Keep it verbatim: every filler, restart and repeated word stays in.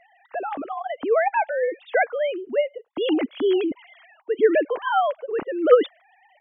phenomenal. If you are ever struggling with being a teen, with your mental health, with emotion,